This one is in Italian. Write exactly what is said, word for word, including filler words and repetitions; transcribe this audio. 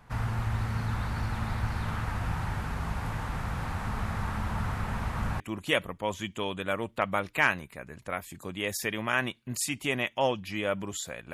Turchia, a proposito della rotta balcanica del traffico di esseri umani, si tiene oggi a Bruxelles.